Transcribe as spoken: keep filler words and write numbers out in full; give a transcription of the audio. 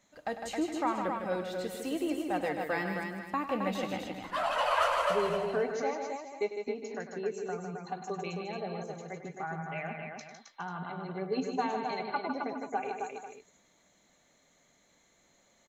A two-pronged approach to see these feathered friends back in Michigan. We purchased fifty turkeys from Pennsylvania. There was a turkey farm there. Um, and we released them in a couple different sites.